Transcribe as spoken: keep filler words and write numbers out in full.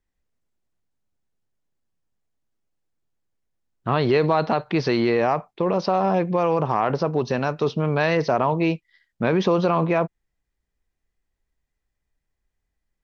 हाँ ये बात आपकी सही है। आप थोड़ा सा एक बार और हार्ड सा पूछे ना, तो उसमें मैं ये चाह रहा हूँ कि मैं भी सोच रहा हूँ कि आप